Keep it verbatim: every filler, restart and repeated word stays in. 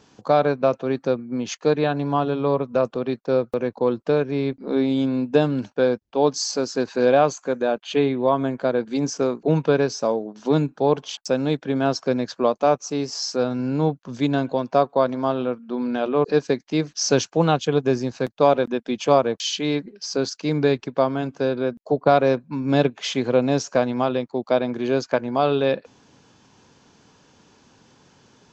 care, datorită mișcării animalelor, datorită recoltării, îi îndemn pe toți să se ferească de acei oameni care vin să cumpere sau vând porci, să nu-i primească în exploatații, să nu vină în contact cu animalele dumnealor, efectiv să-și pună acele dezinfectoare de picioare și să schimbe echipamentele cu care merg și hrănesc animalele, cu care îngrijesc animalele.